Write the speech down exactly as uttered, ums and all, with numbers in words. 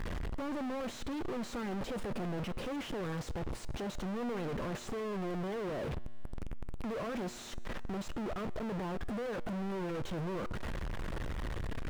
While the more stately scientific and educational aspects just enumerated are slowly on their way, the artists must be up and about their ameliorative work.